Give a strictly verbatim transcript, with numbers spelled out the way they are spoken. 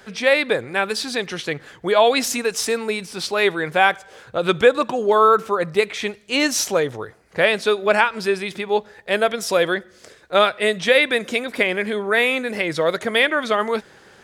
Jabin. Now, this is interesting. We always see that sin leads to slavery. In fact, uh, the biblical word for addiction is slavery. Okay, and so what happens is these people end up in slavery. Uh, and Jabin, king of Canaan, who reigned in Hazor, the commander of his army,